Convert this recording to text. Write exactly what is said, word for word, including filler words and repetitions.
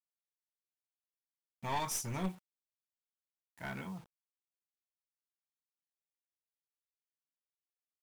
Nossa, não? Caramba.